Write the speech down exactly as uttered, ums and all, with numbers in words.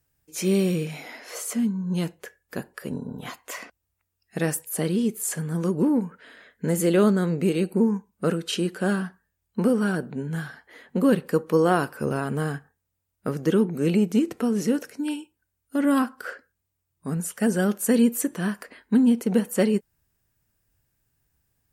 Детей все нет как нет. Раз царица на лугу, на зеленом берегу ручейка была одна, горько плакала она. Вдруг глядит, ползет к ней рак. Он сказал царице так: «Мне тебя, царица,